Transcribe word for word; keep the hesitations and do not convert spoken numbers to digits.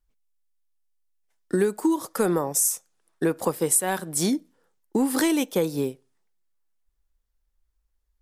Le cours commence. Le professeur dit « Ouvrez les cahiers ».